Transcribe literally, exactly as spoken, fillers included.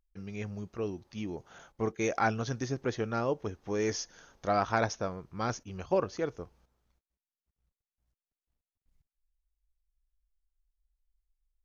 también es muy productivo, porque al no sentirse presionado, pues puedes trabajar hasta más y mejor, ¿cierto?